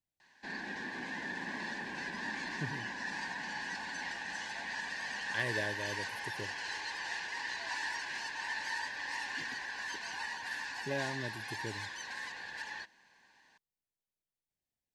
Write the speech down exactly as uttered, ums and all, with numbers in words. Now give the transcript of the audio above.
عادي عادي عادي تفتكر. لا يا عم هتفتكرها.